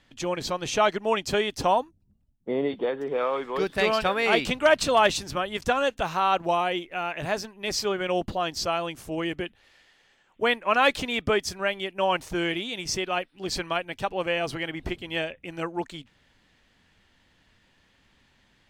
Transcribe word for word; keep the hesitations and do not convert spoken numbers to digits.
Join us on the show. Good morning to you, Tom. Andy, Gazzy, how are you, boys? Good, thanks, Good Tommy. Hey, congratulations, mate. You've done it the hard way. Uh, it hasn't necessarily been all plain sailing for you, but when I know Kinnear Beats and rang you at nine thirty, and he said, like, listen, mate, in a couple of hours we're going to be picking you in the rookie